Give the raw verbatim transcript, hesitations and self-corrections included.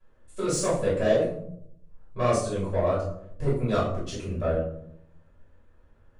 Philosophic, eh? Marston inquired, picking up a chicken bone.